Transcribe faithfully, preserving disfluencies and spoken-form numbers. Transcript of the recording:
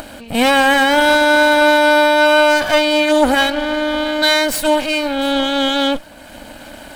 يا أيها الناس إن